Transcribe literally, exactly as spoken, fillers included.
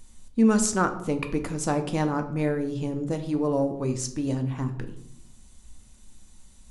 You must not think because I cannot marry him that he will always be unhappy.